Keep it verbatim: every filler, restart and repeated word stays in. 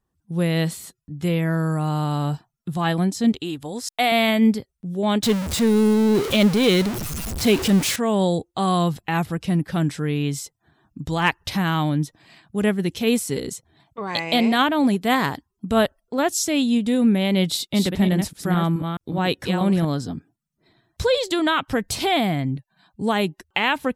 with their uh, violence and evils and wanted to, and did, take control of African countries, black towns, whatever the case is. Right. And not only that, but let's say you do manage independence from white colonialism. Please do not pretend like Africa